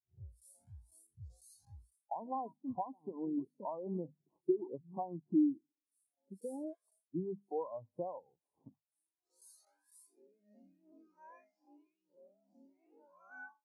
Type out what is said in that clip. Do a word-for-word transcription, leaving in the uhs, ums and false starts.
our lives constantly are in the state of trying to do for ourselves.